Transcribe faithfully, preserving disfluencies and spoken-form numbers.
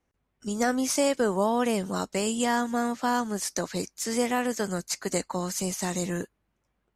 南西部ウォーレンはベイヤーマンファームズとフェッツジェラルドの地区で構成される。